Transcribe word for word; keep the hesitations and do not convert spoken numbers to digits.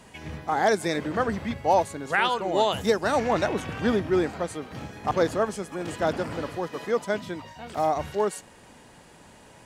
uh, at Xanadu. Remember, he beat Boss in his round first one. Yeah, round one. That was really, really impressive uh, play. So ever since then, this guy's definitely been a force. But feel tension, uh, a force